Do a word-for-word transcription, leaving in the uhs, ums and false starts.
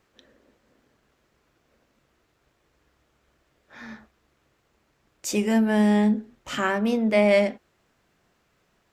지금은 밤인데